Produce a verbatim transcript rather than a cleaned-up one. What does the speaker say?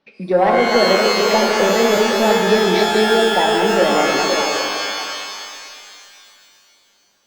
Joarreko errepidetan horren eritzoak diren istorio karlibroen.